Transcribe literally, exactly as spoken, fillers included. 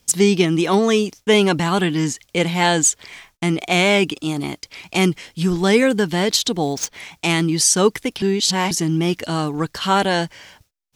It's vegan. The only thing about it is it has an egg in it. And you layer the vegetables and you soak the couches and make a ricotta